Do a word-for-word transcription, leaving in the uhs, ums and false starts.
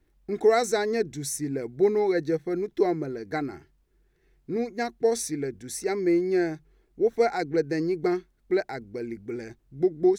Nkurɔazã nye du si le Bono ɣedzeƒe nutoa me le Ghana. Nu nyakpɔ si le du sia mee nye woƒe agbledenyigba kple agbeligble gbogbo